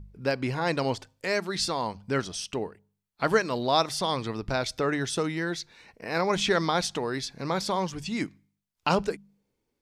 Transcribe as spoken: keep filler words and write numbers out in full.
that behind almost every song, there's a story. I've written a lot of songs over the past thirty or so years, and I want to share my stories and my songs with you. I hope that